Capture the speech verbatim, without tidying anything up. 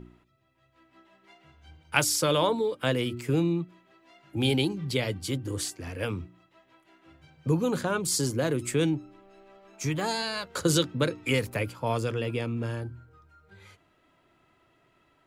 Assalomu alaykum mening jajji do'stlarim. Bugun ham sizlar uchun juda qiziq bir ertak hozirlaganman.